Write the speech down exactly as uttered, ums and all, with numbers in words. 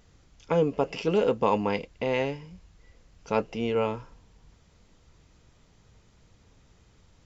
I am particular about my Air Karthira